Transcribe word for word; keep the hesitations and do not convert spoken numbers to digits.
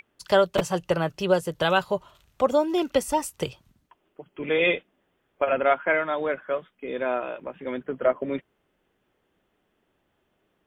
buscar otras alternativas de trabajo. ¿Por dónde empezaste? Postulé para trabajar en una warehouse, que era básicamente un trabajo muy